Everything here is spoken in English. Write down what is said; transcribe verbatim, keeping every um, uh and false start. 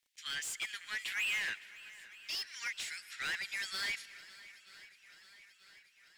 Plus, in the One Tree app. Need more true crime in your life?